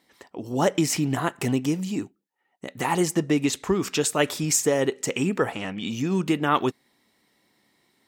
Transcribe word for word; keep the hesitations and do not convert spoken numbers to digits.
What is he not going to give you? That is the biggest proof. Just like he said to Abraham, you did not with